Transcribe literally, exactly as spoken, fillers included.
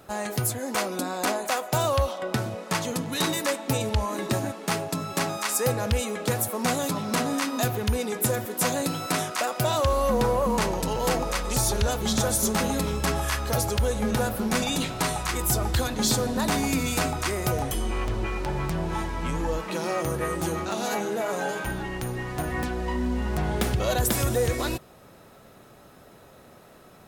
Turn on light. Oh, you really make me wonder. Say now me you get for mine. Every minute, every time. Papa, oh, this your love is just too real. Cause the way you love me, it's unconditionally. Yeah. You are God and you are love. But I still did one.